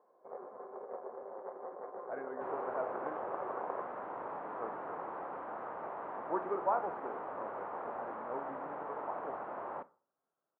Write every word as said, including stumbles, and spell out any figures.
I didn't know you were supposed to have to do that. Where'd you go to Bible school? Okay. I didn't know you needed to go to Bible school.